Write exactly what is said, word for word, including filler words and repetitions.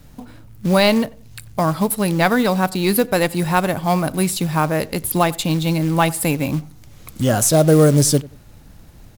when, or hopefully never, you'll have to use it, but if you have it at home, at least you have it. It's life-changing and life-saving. Yeah, sadly we're in this situation